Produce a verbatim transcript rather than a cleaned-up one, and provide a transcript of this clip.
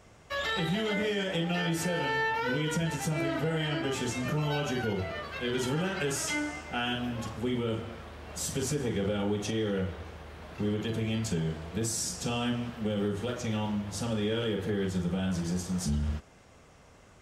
If you were here in ninety-seven, we attempted something very ambitious and chronological. It was relentless, and we were specific about which era we were dipping into. This time, we're reflecting on some of the earlier periods of the band's existence.